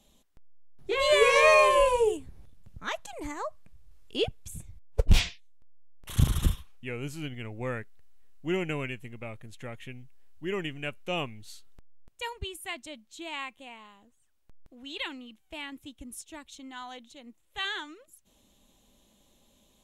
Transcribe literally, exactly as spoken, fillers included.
Yay! Yay! I can help. Oops. Yo, this isn't gonna work. We don't know anything about construction. We don't even have thumbs. Don't be such a jackass. We don't need fancy construction knowledge and thumbs.